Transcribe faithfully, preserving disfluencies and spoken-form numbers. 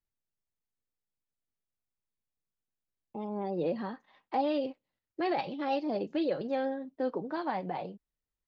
À vậy hả? Ê, mấy bạn hay thì ví dụ như tôi cũng có vài bạn